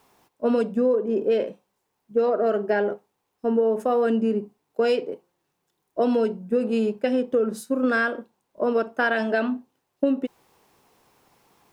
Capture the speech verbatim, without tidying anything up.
omo joɗi e joɗorgal homo fawodiri koyɗe omo jogi kahitol surnal omo tara ngam humpi